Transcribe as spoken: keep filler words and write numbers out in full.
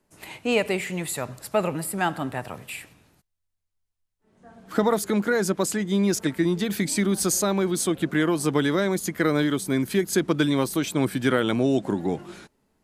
И это еще не все. С подробностями Антон Петрович. В Хабаровском крае за последние несколько недель фиксируется самый высокий прирост заболеваемости коронавирусной инфекцией по Дальневосточному федеральному округу.